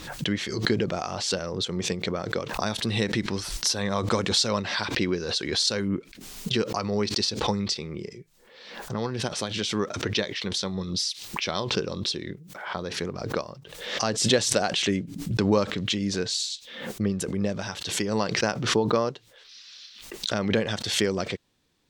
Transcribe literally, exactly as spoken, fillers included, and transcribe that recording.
Do we feel good about ourselves when we think about God? I often hear people saying, oh, God, you're so unhappy with us, or you're so, you're, I'm always disappointing you. And I wonder if that's like just a, a projection of someone's childhood onto how they feel about God. I'd suggest that actually the work of Jesus means that we never have to feel like that before God. Um, we don't have to feel like a